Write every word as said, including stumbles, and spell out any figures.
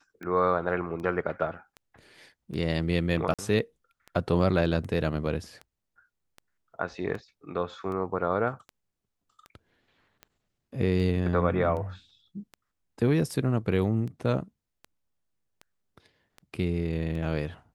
luego de ganar el Mundial de Qatar. Bien, bien, bien. Bueno, Pasé a tomar la delantera, me parece. así es, dos uno por ahora. Te tocaría a Em, vos. Te voy a hacer una pregunta que, a ver,